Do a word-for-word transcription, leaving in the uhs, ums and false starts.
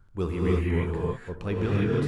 Will he read a book or play billiards?